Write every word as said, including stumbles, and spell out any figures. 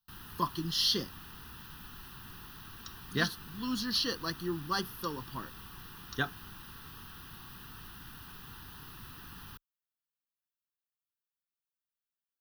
fucking shit. Yeah. Just lose your shit like your life fell apart. Yep.